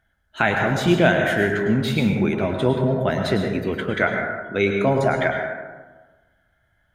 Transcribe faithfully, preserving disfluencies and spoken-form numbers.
海棠西站是重庆轨道交通环线的一座车站，为高架站。